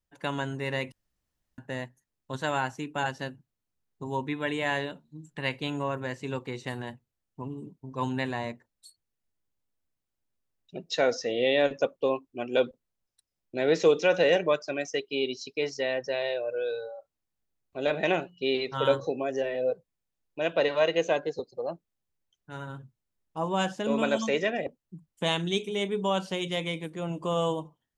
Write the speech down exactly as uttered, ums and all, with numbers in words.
का मंदिर है है वो सब आस ही पास है। तो वो भी बढ़िया ट्रैकिंग और वैसी लोकेशन है घूम- घूमने लायक। अच्छा सही है यार, तब तो मतलब मैं भी सोच रहा था यार बहुत समय से कि ऋषिकेश जाया जाए, और अ, मतलब है ना कि थोड़ा हाँ घूमा जाए, और मैं परिवार के साथ ही सोच रहा था। हाँ। और वो असल तो में मतलब वो सही जगह है। फैमिली के लिए भी बहुत सही जगह है क्योंकि उनको